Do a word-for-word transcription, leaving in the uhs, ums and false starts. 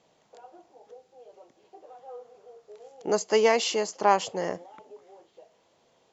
настоящее страшное